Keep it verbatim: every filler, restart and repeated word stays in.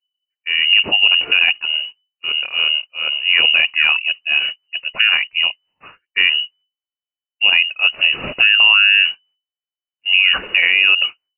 一头的这个呃呃有在这样的这个太阳，呃，为了在三万年是有